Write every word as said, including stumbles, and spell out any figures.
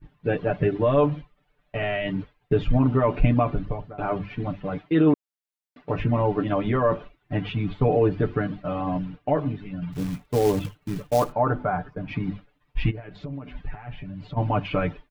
that, that they love. And this one girl came up and talked about how she went to like Italy, or she went over, you know, Europe, and she saw all these different um, art museums and saw these art artifacts, and she she had so much passion and so much like